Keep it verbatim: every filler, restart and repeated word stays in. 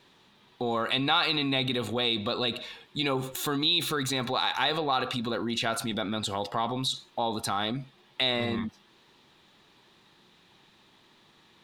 or, and not in a negative way, but like, you know, for me, for example, I, I have a lot of people that reach out to me about mental health problems all the time. And mm-hmm.